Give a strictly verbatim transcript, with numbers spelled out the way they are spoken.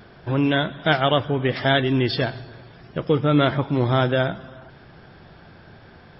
هن أعرف بحال النساء. يقول فما حكم هذا